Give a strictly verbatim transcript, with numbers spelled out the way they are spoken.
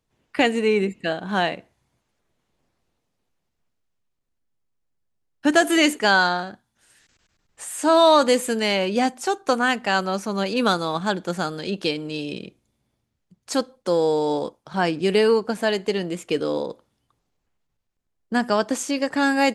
感じでいいですか？はい。二つですか？そうですね。いや、ちょっとなんかあの、その今のハルトさんの意見に、ちょっと、はい、揺れ動かされてるんですけど、なんか私が考え